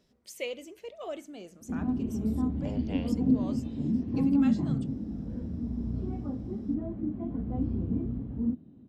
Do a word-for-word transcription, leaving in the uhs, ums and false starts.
seres inferiores mesmo, sabe? Que eles são super preconceituosos. Eu fico imaginando, tipo...